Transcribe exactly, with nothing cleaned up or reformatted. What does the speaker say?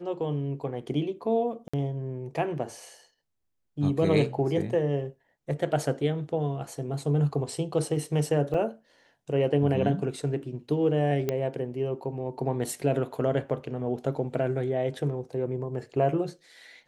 con, con acrílico en Canvas. Y Ok, bueno, descubrí sí. este, este pasatiempo hace más o menos como cinco o seis meses atrás, pero ya tengo una gran Ujú. colección de pintura y ya he aprendido cómo, cómo mezclar los colores porque no me gusta comprarlos ya hechos, me gusta yo mismo mezclarlos.